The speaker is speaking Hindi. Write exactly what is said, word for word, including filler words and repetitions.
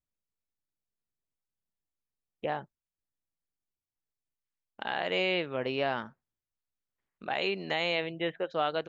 क्या? अरे बढ़िया। भाई नए एवेंजर्स का स्वागत